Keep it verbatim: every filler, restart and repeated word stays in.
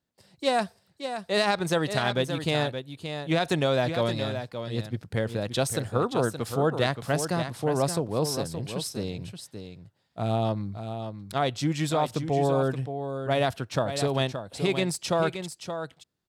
Yeah, yeah, it happens every time, happens but, every you time but you can't. You have to know that you going have to know in. That going you have to be prepared in. for that. Be Justin Herbert Justin before Herbert, Dak Prescott, before, Dak before Russell Wilson. Russell Interesting. Interesting. Um, um, all right, Juju's, all right, off, the Juju's off the board right after Chark. Right so, after it went Chark. so Higgins, Chark, Higgins, Chark.